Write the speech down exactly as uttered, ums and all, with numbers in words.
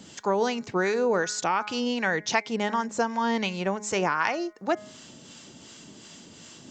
scrolling through or stalking or checking in on someone and you don't say hi? What?